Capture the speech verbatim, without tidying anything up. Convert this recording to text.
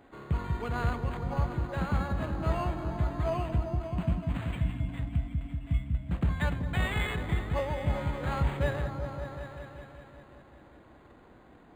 When I was walking down the lonely road and made me whole, I said,